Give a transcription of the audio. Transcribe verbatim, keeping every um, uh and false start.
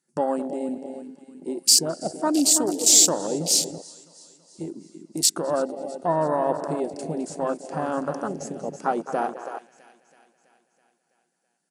binding. It's uh, a funny sort of size. It, it's got an R R P of twenty-five pounds. I don't think I paid that.